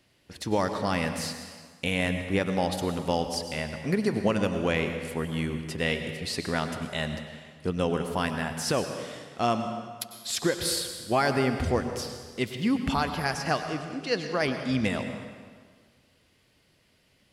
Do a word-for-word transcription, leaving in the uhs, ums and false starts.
to our clients, and we have them all stored in the vaults, and I'm going to give one of them away for you today. If you stick around to the end, you'll know where to find that. So, um, scripts, why are they important? If you podcast, hell, if you just write email,